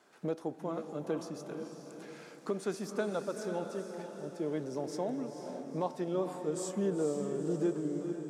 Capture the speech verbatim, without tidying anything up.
mettre au point un tel système. Comme ce système n'a pas de sémantique en théorie des ensembles, Martin Löf suit l'idée du,